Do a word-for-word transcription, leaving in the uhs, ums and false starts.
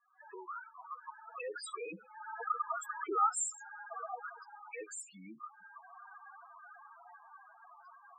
x squared plus x cubed